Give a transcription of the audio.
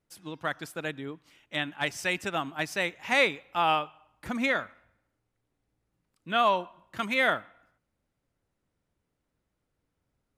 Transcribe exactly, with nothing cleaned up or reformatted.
little practice that I do, and I say to them, I say, hey, uh, come here. No, come here.